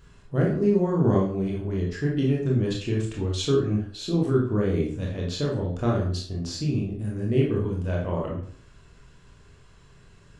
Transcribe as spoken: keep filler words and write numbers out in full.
Rightly or wrongly, we attributed the mischief to a certain silver gray that had several times been seen in the neighborhood that autumn.